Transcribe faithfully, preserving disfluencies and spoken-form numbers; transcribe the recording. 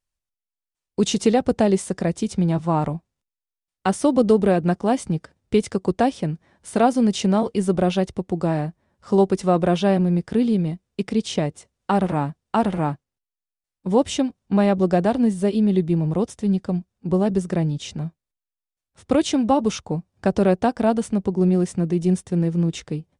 Учителя пытались сократить меня в Ару. Особо добрый одноклассник, Петька Кутахин, сразу начинал изображать попугая, хлопать воображаемыми крыльями и кричать «Ар-ра! Ар-ра!». В общем, моя благодарность за имя любимым родственникам была безгранична. Впрочем, бабушку, которая так радостно поглумилась над единственной внучкой,